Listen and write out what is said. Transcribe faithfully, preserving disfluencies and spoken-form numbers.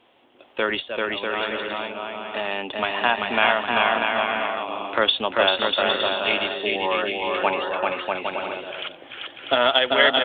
thirty-seven, thirty-nine, and my half marathon personal best was eighty-four, twenty, twenty, twenty, twenty. Uh, I wear